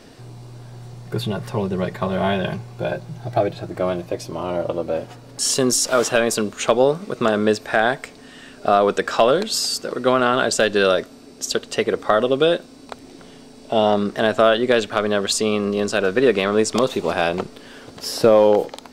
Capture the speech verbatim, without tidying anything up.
Those are not totally the right color either, but I'll probably just have to go in and fix the monitor a little bit. Since I was having some trouble with my Miz Pack, uh, with the colors that were going on, I decided to like start to take it apart a little bit. Um, and I thought you guys have probably never seen the inside of a video game, or at least most people hadn't. So